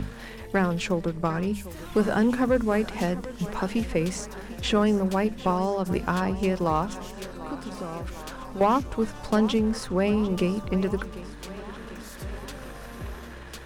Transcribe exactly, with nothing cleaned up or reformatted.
round-shouldered body, with uncovered white head and puffy face, showing the white ball of the eye he had lost, Kutuzov walked with plunging, swaying gait into the